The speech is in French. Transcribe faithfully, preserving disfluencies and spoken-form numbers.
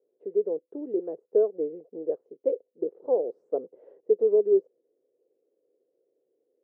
postuler dans tous les masters des universités de France. C'est aujourd'hui aussi